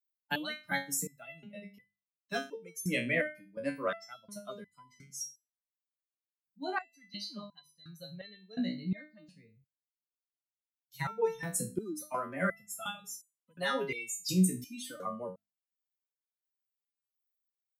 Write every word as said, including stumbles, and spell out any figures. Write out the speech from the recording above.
I like practicing dining etiquette. That's what makes me American whenever I travel to other countries. What are traditional customs of men and women in your country? Cowboy hats and boots are American styles, but nowadays jeans and t-shirt are more